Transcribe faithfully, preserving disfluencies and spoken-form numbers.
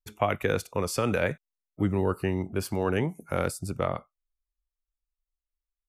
this podcast on a Sunday. We've been working this morning uh, since about